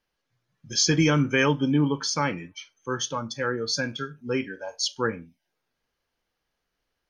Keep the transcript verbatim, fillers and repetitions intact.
The city unveiled the new-look signage, first Ontario Centre, later that spring.